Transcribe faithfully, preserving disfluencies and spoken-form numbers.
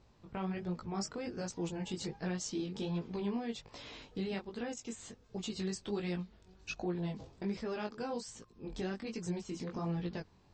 по правам ребенка Москвы, заслуженный учитель России Евгений Бунимович, Илья Будрайскис, учитель истории школьной, Михаил Радгаус, кинокритик, заместитель главного редактора